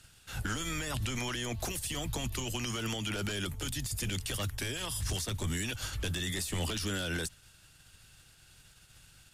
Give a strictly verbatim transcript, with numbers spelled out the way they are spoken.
Le maire de Mauléon confiant quant au renouvellement du label Petite Cité de Caractère pour sa commune. La délégation régionale